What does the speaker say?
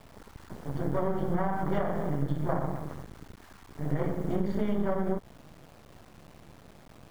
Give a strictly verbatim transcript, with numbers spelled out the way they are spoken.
And to those not yet in his flock. And they, he sees them